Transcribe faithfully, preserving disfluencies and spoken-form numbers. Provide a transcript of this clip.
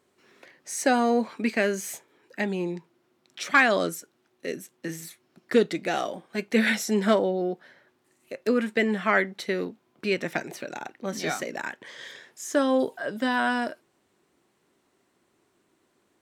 So, because, I mean, trial is, is, is good to go. Like, there is no, it would have been hard to be a defense for that. Let's just yeah. say that. So, the,